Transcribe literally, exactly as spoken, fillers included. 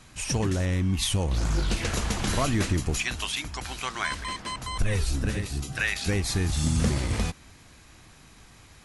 sola emisora. Radio Tiempo ciento cinco punto nueve. Tres, tres, tres veces.